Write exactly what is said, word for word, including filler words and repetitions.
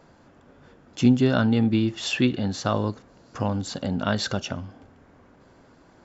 Ginger Onions Beef Sweet and Sour Prawns and Ice Kachang